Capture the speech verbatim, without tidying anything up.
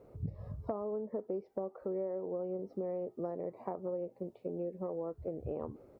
Following her baseball career, Williams married Leonard Haverly and continued her work in A M.